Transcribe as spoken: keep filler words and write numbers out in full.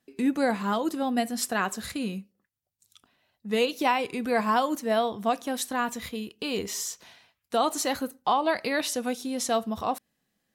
überhaupt wel met een strategie? Weet jij überhaupt wel wat jouw strategie is? Dat is echt het allereerste wat je jezelf mag afvragen.